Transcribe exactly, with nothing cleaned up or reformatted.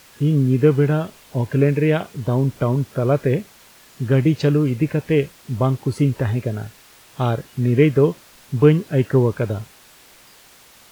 ᱤᱧ ᱧᱤᱫᱟᱹ ᱵᱮᱲᱟ ᱚᱠᱞᱮᱱᱰ ᱨᱮᱭᱟᱜ ᱰᱟᱣᱩᱱᱴᱟᱣᱩᱱ ᱛᱟᱞᱟᱛᱮ ᱜᱟᱹᱰᱤ ᱪᱟᱹᱞᱩ ᱤᱫᱤ ᱠᱟᱛᱮ ᱵᱟᱝ ᱠᱩᱥᱤᱧ ᱛᱟᱦᱮᱸ ᱠᱟᱱᱟ ᱟᱨ ᱱᱤᱨᱟᱹᱭ ᱫᱚ ᱵᱟᱹᱧ ᱟᱹᱭᱠᱟᱹᱣ ᱟᱠᱟᱫᱟ ᱾